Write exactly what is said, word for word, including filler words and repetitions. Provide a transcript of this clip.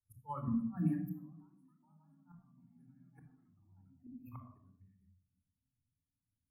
toiminta.